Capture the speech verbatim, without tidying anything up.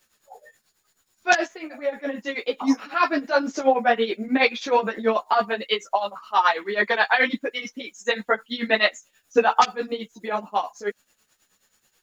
First thing that we are going to do, if you haven't done so already, make sure that your oven is on high. We are going to only put these pizzas in for a few minutes, so the oven needs to be on hot. So